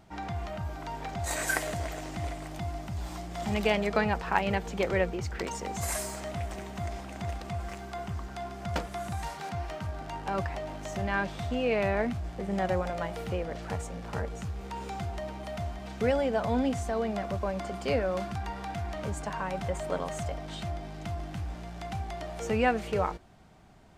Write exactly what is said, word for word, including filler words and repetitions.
And again, you're going up high enough to get rid of these creases. Okay, so now here is another one of my favorite pressing parts. Really, the only sewing that we're going to do is to hide this little stitch. So you have a few options.